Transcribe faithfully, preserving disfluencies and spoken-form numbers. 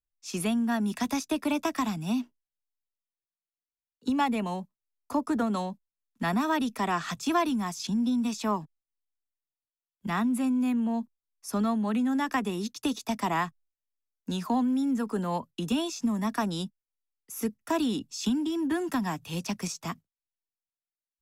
自然が味方してくれたからね。今でも国土のななわりからはちわりが森林でしょう。何千年もその森の中で生きてきたから、日本民族の遺伝子の中にすっかり森林文化が定着した。